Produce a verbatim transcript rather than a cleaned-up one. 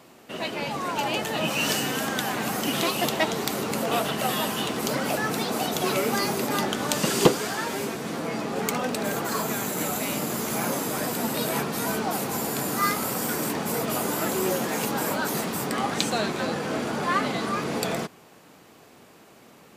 So good.